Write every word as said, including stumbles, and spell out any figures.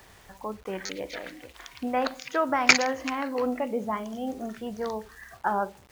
को दे दिए जाएंगे। नेक्स्ट जो बैंगल्स हैं वो उनका डिज़ाइनिंग, उनकी जो